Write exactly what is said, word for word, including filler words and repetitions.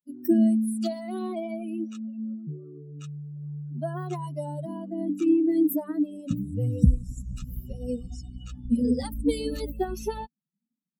You could stay, but I got other demons I need to face, face. You left me with the hurt.